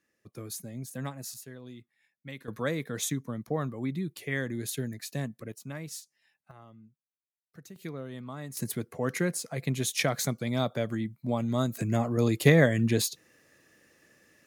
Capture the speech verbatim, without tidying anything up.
with those things. They're not necessarily make or break or super important, but we do care to a certain extent. But it's nice, um, particularly in my instance with portraits, I can just chuck something up every one month and not really care and just